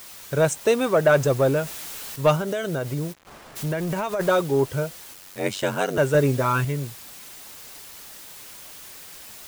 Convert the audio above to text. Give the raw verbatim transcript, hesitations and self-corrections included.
रस्ते में वॾा जबल, वहंदड़ नदियूं, नंढा वॾा ॻोठ ऐं शहर नज़र ईंदा आहिनि।